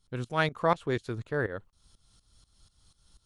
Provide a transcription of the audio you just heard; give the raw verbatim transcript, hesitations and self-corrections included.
It is lying crossways to the carrier.